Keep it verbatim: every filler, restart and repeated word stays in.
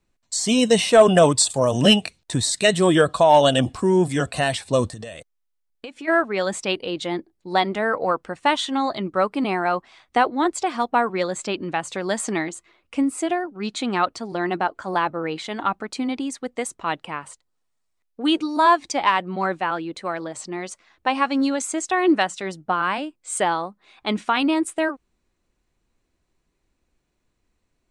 See the show notes for a link to schedule your call and improve your cash flow today. If you're a real estate agent, lender, or professional in Broken Arrow that wants to help our real estate investor listeners, consider reaching out to learn about collaboration opportunities with this podcast. We'd love to add more value to our listeners by having you assist our investors buy, sell, and finance their